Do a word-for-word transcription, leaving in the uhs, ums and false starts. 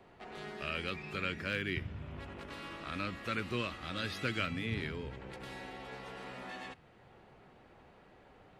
上がったら帰り。あなたれとは話したかねえよ。